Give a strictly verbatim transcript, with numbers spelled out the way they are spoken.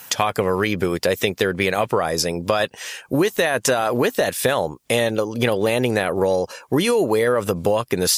talk of a reboot, I think there would be an uprising. But with that, uh, with that film and, you know, landing that role, were you aware of the book and the